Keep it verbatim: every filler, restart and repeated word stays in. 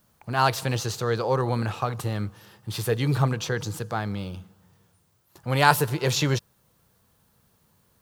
When Alex finished his story, the older woman hugged him, and she said, "You can come to church and sit by me." And when he asked if, if she was